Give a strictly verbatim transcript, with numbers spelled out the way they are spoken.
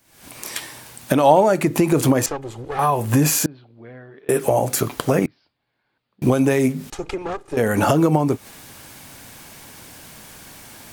And all I could think of to myself was, wow, this is where it all took place. When they took him up there and hung him on the